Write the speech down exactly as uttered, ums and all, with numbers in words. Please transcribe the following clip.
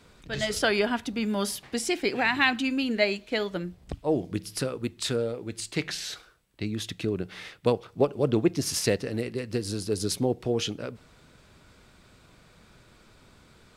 But no, so you have to be more specific. Well, how do you mean they kill them? Oh, with uh, with uh, with sticks. They used to kill them. Well, what what the witnesses said, and it, it, there's, there's a small portion. Uh,